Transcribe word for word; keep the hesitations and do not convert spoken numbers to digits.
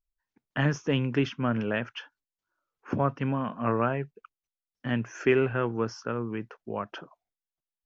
As the Englishman left, Fatima arrived and filled her vessel with water.